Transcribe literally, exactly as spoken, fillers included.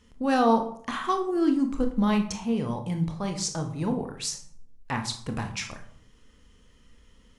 "Well, how will you put my tail in place of yours?" asked the bachelor.